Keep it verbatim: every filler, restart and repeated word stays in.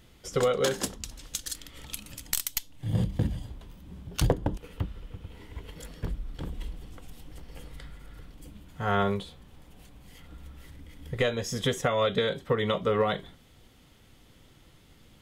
to work with. And again, this is just how I do it. It's probably not the right